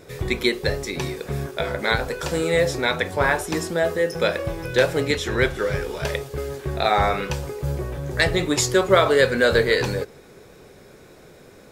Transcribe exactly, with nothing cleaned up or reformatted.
to get that to you. Uh, not the cleanest, not the classiest method, but definitely gets you ripped right away. Um, I think we still probably have another hit in this.